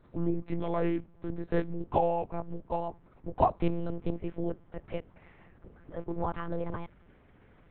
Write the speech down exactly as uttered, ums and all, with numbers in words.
ลุงกินอะไรเป็นพิเศษหมูกรอบครับหมูกรอบหมูกรอบกินน้ำจิ้มซีฟู้ดเผ็ดๆคุณหมอทานเลยอะไร